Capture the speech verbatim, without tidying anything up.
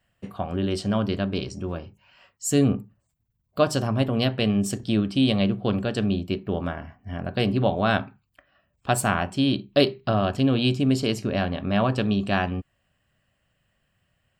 ของ relational database ด้วยซึ่งก็จะทำให้ตรงนี้เป็นสกิลที่ยังไงทุกคนก็จะมีติดตัวมานะฮะแล้วก็อย่างที่บอกว่าภาษาที่เอ้ยเอ่อเทคโนโลยีที่ไม่ใช่ เอส คิว แอล เนี่ยแม้ว่าจะมีการ